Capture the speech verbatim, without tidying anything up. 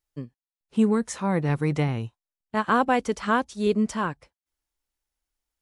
He works hard every day. Er arbeitet hart jeden Tag.